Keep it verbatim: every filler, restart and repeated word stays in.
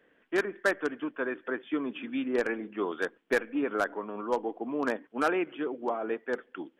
Il rispetto di tutte le espressioni civili e religiose, per dirla con un luogo comune, una legge uguale per tutti.